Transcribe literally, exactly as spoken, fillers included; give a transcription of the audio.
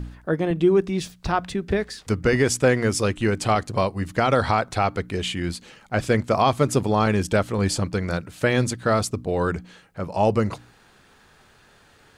are going to do with these top two picks? The biggest thing is, like you had talked about, we've got our hot topic issues. I think the offensive line is definitely something that fans across the board have all been